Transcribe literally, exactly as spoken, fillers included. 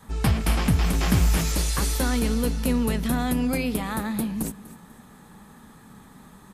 I saw you looking with hungry eyes.